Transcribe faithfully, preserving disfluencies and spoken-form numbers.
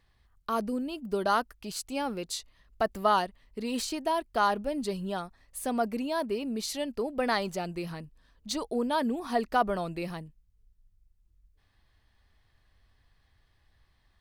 ਆਧੁਨਿਕ ਦੌੜਾਕ ਕਿਸ਼ਤੀਆਂ ਵਿੱਚ, ਪਤਵਾਰ ਰੇਸ਼ੇਦਾਰ ਕਾਰਬਨ ਜਿਹੀਆਂ ਸਮੱਗਰੀਆਂ ਦੇ ਮਿਸ਼ਰਣ ਤੋਂ ਬਣਾਏ ਜਾਂਦੇ ਹਨ ਜੋ ਉਨ੍ਹਾਂ ਨੂੰ ਹਲਕਾ ਬਣਾਉਂਦੇ ਹਨ।